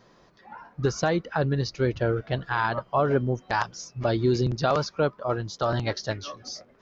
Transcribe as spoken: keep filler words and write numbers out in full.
The site administrator can add or remove tabs by using JavaScript or installing extensions.